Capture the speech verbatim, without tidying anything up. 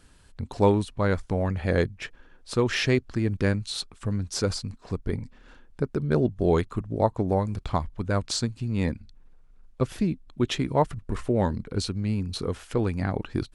enclosed by a thorn hedge, so shapely and dense from incessant clipping that the mill boy could walk along the top without sinking in, a feat which he often performed as a means of filling out his